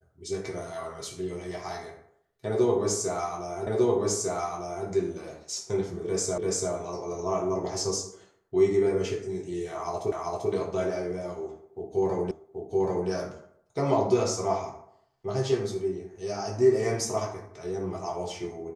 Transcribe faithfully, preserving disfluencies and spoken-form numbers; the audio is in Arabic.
مذاكره ولا مسؤوليه ولا اي حاجه. كان يا دوبك بس على كان يا دوبك بس على قد الحصتين في المدرسه مدرسه ولا ولا الاربع حصص. ويجي بقى باشا ي- على طول على طول يقضيها لعب بقى و- وكوره ولعب وكوره ولعب. كان مقضيها الصراحه، ما كانش شايل مسؤوليه. هي قد ايه الايام الصراحه كانت ايام ما تعوضش.